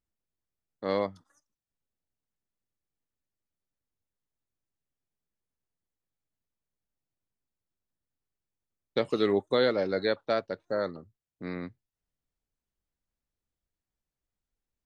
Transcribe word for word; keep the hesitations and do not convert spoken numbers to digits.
اه. تاخد الوقاية العلاجية بتاعتك فعلا. امم.